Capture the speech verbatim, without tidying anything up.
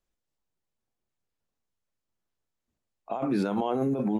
Abi zamanında